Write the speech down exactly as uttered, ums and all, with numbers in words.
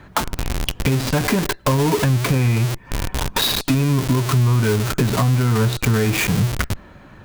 A second O and K steam locomotive is under restoration.